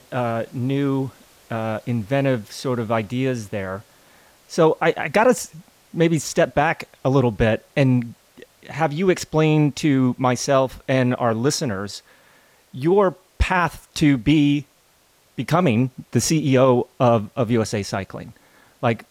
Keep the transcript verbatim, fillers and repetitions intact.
uh, new, uh, inventive sort of ideas there. So I, I got to maybe step back a little bit and have you explain to myself and our listeners your path to be becoming the C E O of, of U S A Cycling. Like,